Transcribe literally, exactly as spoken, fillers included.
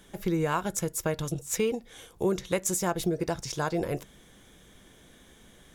Viele Jahre, seit zweitausendzehn. Und letztes Jahr habe ich mir gedacht, ich lade ihn einfach